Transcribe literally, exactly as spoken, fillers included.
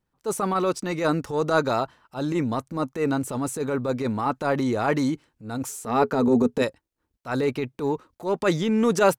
ಆಪ್ತಸಮಾಲೋಚ್ನೆಗೆ ಅಂತ್ ಹೋದಾಗ ಅಲ್ಲಿ ಮತ್ಮತ್ತೆ ನನ್ ಸಮಸ್ಯೆಗಳ್ ಬಗ್ಗೆ ಮಾತಾಡಿ ಆಡಿ ನಂಗ್ ಸಾಕಾಗೋಗತ್ತೆ. ತಲೆ ಕೆಟ್ಟು ಕೋಪ ಇನ್ನೂ ಜಾಸ್ತಿ